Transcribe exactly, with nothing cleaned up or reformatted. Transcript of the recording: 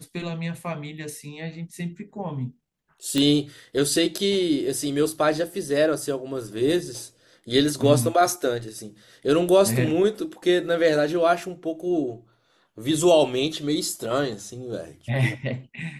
pela minha família, assim, a gente sempre come. Sim, eu sei que, assim, meus pais já fizeram, assim, algumas vezes, e eles gostam Hum, bastante, assim. Eu não gosto é. muito porque, na verdade, eu acho um pouco visualmente meio estranho, assim, velho. Tipo.